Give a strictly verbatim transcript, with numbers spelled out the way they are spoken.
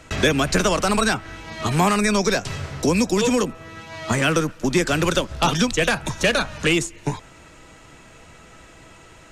മറ്റടുത്ത വർത്താനം പറഞ്ഞ അമ്മാവനാണ് നീ നോക്കില്ല, കൊന്നു കുഴിച്ചു മൂടും. അയാളുടെ ഒരു പുതിയ കണ്ടുപിടുത്തം. ചേട്ടാ ചേട്ടാ പ്ലീസ്.